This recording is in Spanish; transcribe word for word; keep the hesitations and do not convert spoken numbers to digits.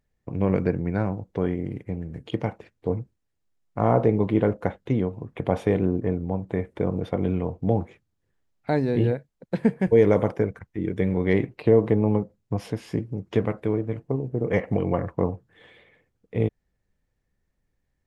No lo he terminado. Estoy en... ¿Qué parte estoy? Ah, tengo que ir al castillo, porque pasé el, el monte este donde salen los monjes. Ah, ya, Y ya. voy a la parte del castillo. Tengo que ir. Creo que no me... No sé si en qué parte voy del juego, pero es muy bueno el juego.